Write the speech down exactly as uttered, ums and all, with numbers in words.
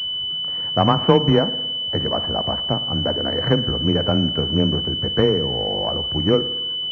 La más obvia es llevarse la pasta. Anda que no hay ejemplos. Mira tantos miembros del P P o a los Puyol.